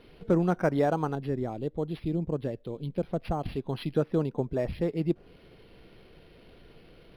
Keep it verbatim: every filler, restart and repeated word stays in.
Per una carriera manageriale può gestire un progetto, interfacciarsi con situazioni complesse e di